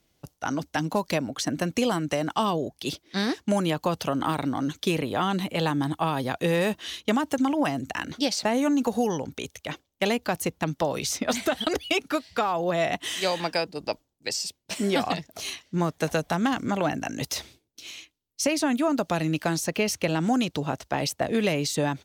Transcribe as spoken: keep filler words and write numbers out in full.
ottanut tämän kokemuksen, tämän tilanteen auki mm? mun ja Kotron Arnon kirjaan Elämän A ja Ö. Ja mä ajattelin, että mä luen tämän. Yes. Tämä ei ole niin kuin hullun pitkä. Ja leikkaat sitten pois, jos tämä on niin kuin kauhea. Joo, mä käyn tuota vessassa. Joo, mutta tota, mä, mä luen tämän nyt. Seisoin juontoparini kanssa keskellä monituhatpäistä yleisöä